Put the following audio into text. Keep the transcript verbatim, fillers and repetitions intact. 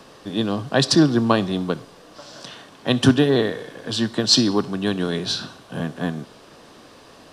You know, I still remind him, but... And today, as you can see what Munyonyo is, and, and